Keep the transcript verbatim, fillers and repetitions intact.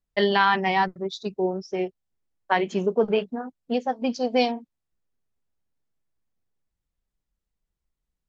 चलना, नया दृष्टिकोण से सारी चीजों को देखना, ये सब भी चीजें हैं।